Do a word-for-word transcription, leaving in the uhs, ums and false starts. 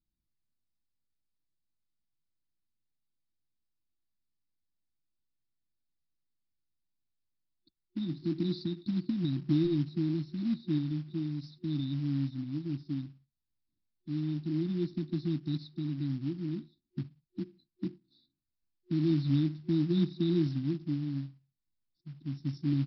Não, fiquei preceito para acabar. Foi, foi na segunda-feira que eles esperavam os novos, assim. É a primeira vez que a pessoa passa pela Bambuba, né? Felizmente, foi bem felizmente, né? Essa semana